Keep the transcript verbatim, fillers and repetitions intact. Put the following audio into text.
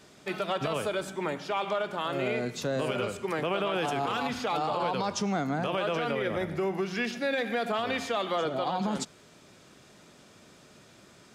Տղաճաս սրսկում ենք, շալվարը թանի, սրսկում ենք, հանի շալվարը։ Ամաչում եմ, է։ Մենք դու բժիշկներ ենք, մի հատ հանի շալվարը տղաճան։